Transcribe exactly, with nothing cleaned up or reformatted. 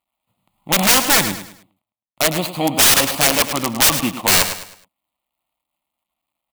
What happened? I just told God I signed up for the rugby club.